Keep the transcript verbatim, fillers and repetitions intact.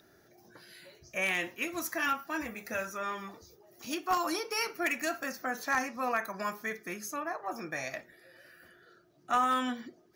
And it was kind of funny because um he bowled, he did pretty good for his first try. He bowled like a one fifty, so that wasn't bad. Um,